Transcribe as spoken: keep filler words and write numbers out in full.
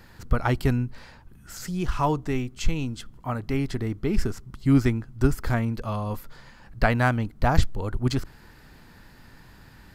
but I can see how they change on a day-to-day basis using this kind of dynamic dashboard, which is